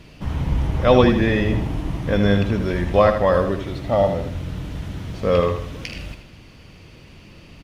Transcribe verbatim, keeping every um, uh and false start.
L E D and then to the black wire, which is common. So